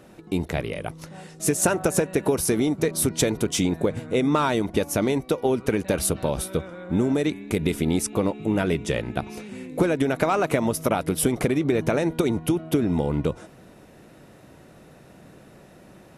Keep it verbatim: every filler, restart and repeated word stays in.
in carriera. sessantasette corse vinte su centocinque e mai un piazzamento oltre il terzo posto, numeri che definiscono una leggenda. Quella di una cavalla che ha mostrato il suo incredibile talento in tutto il mondo.